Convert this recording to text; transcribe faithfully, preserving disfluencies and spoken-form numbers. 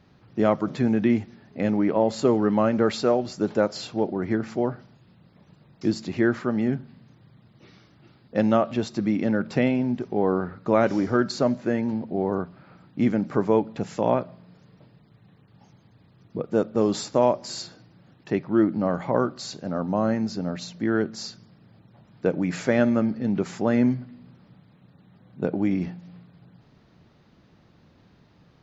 the opportunity, and we also remind ourselves that that's what we're here for, is to hear from you, and not just to be entertained or glad we heard something or even provoked to thought, but that those thoughts take root in our hearts and our minds and our spirits, that we fan them into flame, that we